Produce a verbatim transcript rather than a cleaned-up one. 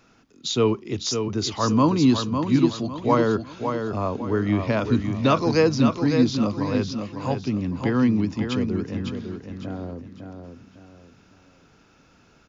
So it's so this it's harmonious, so this harmonious beautiful, beautiful choir, choir uh, where you have uh, where you knuckleheads and previous knuckleheads, knuckleheads helping and bearing with each other, and, and uh,